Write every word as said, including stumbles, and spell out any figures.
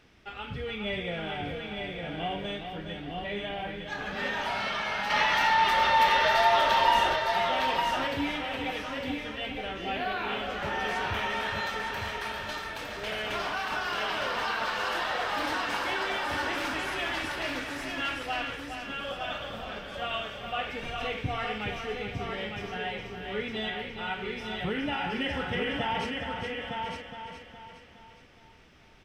I'm doing a, uh, doing a, a moment for Nick Potato. Take part in my tribute to Nick tonight. Free Nick, obviously. Free Nick, Nick Potato Cash, Nick Potato Cash.